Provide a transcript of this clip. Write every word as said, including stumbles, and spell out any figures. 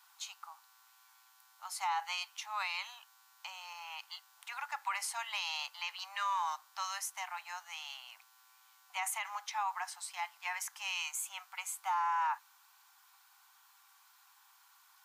chico. O sea, de hecho él, eh, yo creo que por eso le, le vino todo este rollo de, de hacer mucha obra social. Ya ves que siempre está